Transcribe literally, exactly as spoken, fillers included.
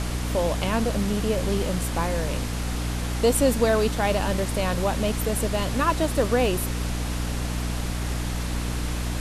and immediately inspiring. This is where we try to understand what makes this event not just a race,